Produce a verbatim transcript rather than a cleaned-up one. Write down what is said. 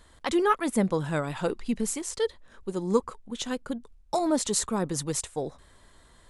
"I do not resemble her, I hope," he persisted, with a look which I could almost describe as wistful.